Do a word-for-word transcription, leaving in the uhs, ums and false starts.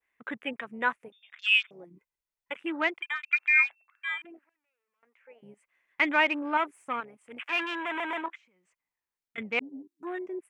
could think of nothing that he went on trees and writing love sonnets and hanging them in the bushes. And there England and